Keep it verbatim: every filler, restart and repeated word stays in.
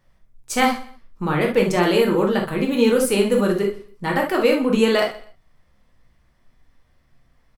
ச்சே, மழை பெஞ்சாலே ரோட்ல கழிவு நீரும் சேர்ந்து வருது, நடக்கவே முடியல.